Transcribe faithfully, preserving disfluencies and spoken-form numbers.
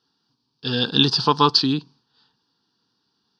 اللي تفضلت فيه